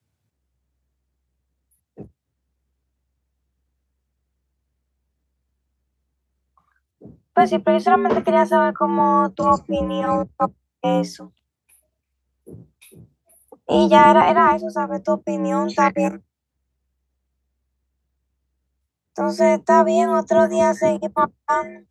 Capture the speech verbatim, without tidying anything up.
Pues sí, pero yo solamente quería saber como tu opinión sobre eso. Y ya era, era eso, saber tu opinión, está bien. Entonces, está bien, otro día seguimos hablando.